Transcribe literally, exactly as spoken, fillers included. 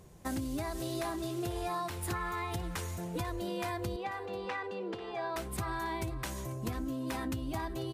Yummy, yummy, yummy meal time. Yummy, yummy, yummy, yummy meal time. Yummy, yummy, yummy.